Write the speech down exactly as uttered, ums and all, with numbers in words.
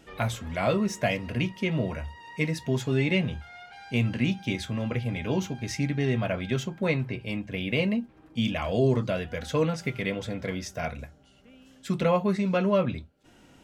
A su lado está Enrique Mora, el esposo de Irene. Enrique es un hombre generoso que sirve de maravilloso puente entre Irene y la horda de personas que queremos entrevistarla. Su trabajo es invaluable.